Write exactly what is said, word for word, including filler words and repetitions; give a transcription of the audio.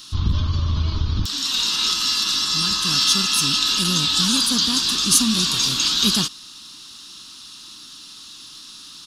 Martxoak sortzi edo maiatza bat izan daiteke. Eta